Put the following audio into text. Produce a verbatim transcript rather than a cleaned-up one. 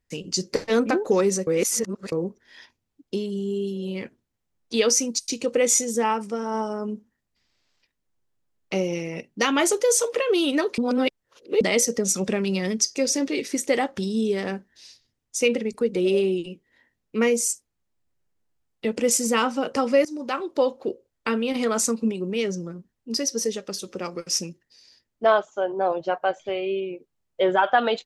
assim, de tanta Hum? coisa com esse show. E, e eu senti que eu precisava é, dar mais atenção pra mim. Não que eu não desse atenção pra mim antes, porque eu sempre fiz terapia, sempre me cuidei, mas eu precisava talvez mudar um pouco a minha relação comigo mesma. Não sei se você já passou por algo assim. Nossa, não, já passei exatamente